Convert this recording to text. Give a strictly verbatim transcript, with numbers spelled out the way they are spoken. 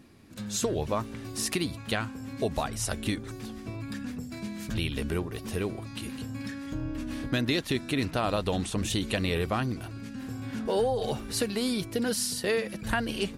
Sova, skrika och bajsa gult. Lillebror är tråkig. Men det tycker inte alla de som kikar ner i vagnen. Åh, så liten och söt han är.